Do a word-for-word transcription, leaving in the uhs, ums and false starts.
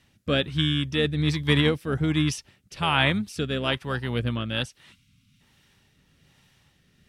but he did the music video for Hootie's Time, so they liked working with him on this.